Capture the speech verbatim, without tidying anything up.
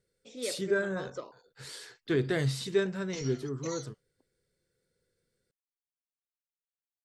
西单，对，但是西单它那个就是说怎么？